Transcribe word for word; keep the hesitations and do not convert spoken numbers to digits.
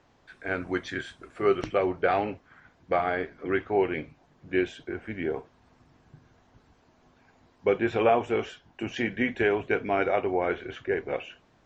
and which is further slowed down by recording this uh, video. But this allows us to see details that might otherwise escape us.